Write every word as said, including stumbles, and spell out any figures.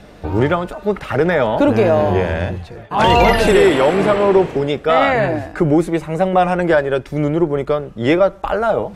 우리랑은 조금 다르네요. 그러게요. 예. 아니, 아, 확실히 네. 영상으로 보니까 네. 그 모습이 상상만 하는 게 아니라 두 눈으로 보니까 이해가 빨라요.